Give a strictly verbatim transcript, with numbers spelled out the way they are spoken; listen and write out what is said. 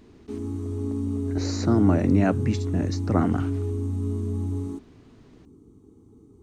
Самая необычная страна.